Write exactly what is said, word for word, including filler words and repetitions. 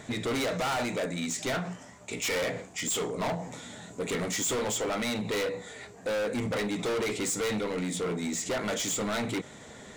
l'editoria valida di Ischia, che c'è, ci sono, perché non ci sono solamente eh, imprenditori che svendono l'Isola di Ischia, ma ci sono anche